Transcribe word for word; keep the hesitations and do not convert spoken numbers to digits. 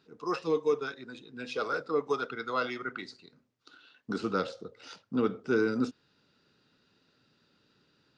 прошлого года и начала этого года передавали европейские государства. Вот,